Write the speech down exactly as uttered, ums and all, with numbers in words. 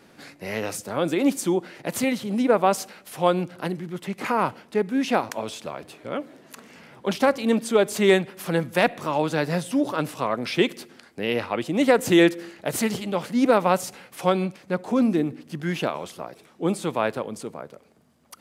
Nee, das, da hören Sie eh nicht zu. Erzähle ich Ihnen lieber was von einem Bibliothekar, der Bücher ausleiht. Ja? Und statt Ihnen zu erzählen von einem Webbrowser, der Suchanfragen schickt, nee, habe ich Ihnen nicht erzählt, erzähle ich Ihnen doch lieber was von einer Kundin, die Bücher ausleiht und so weiter und so weiter.